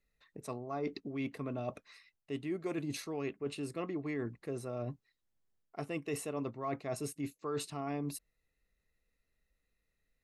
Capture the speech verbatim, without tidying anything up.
It's a light week coming up. They do go to Detroit, which is going to be weird because uh, I think they said on the broadcast this is the first time